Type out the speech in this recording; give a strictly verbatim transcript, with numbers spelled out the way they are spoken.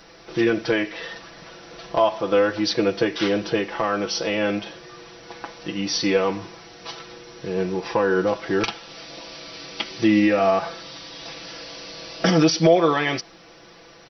the intake off of there. He's going to take the intake harness and the E C M, and we'll fire it up here. The uh, this motor ran